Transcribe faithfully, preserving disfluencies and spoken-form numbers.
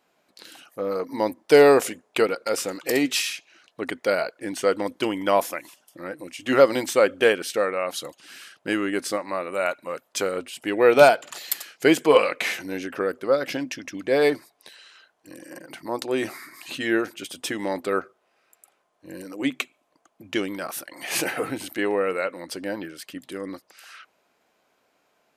Uh, Monterrey, if you go to S M H, look at that. Inside month doing nothing. All right, which you do have an inside day to start off, so maybe we get something out of that. But uh, just be aware of that. Facebook, and there's your corrective action, two two day. And monthly here, just a two-monther. And the week, doing nothing. So just be aware of that. Once again, you just keep doing the